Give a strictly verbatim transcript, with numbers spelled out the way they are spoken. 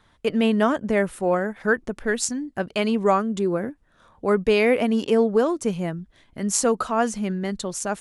It may not, therefore, hurt the person of any wrongdoer, or bear any ill will to him, and so cause him mental suffering.